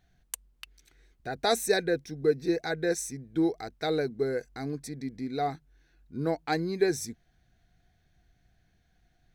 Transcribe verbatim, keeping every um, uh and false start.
Tata sia ɖe tugbedze aɖe si do atalegbe aŋutiɖiɖi la nɔ anyi ɖe zikpui